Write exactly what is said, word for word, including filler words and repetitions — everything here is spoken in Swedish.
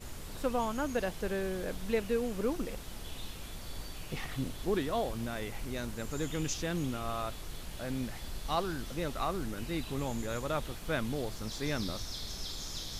Så varnad, berättar du. Blev du orolig? Både ja och nej egentligen. För att jag kunde känna en all, rent allmänt i Colombia. Jag var där för fem år sedan senast.